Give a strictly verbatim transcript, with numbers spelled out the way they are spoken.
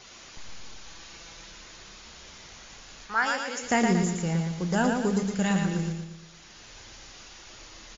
Майя Кристалинская. Куда уходят корабли?